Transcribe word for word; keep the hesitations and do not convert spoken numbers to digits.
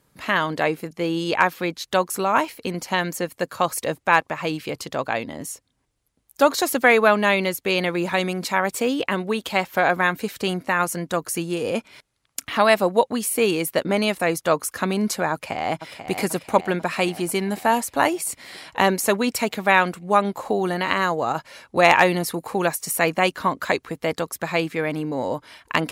pounds over the average dog's life in terms of the cost of bad behaviour to dog owners. Dogs Trust are very well known as being a rehoming charity, and we care for around fifteen thousand dogs a year. However, what we see is that many of those dogs come into our care okay, because of okay, problem okay. behaviours in the first place. Um, so we take around one call an hour where owners will call us to say they can't cope with their dog's behaviour anymore and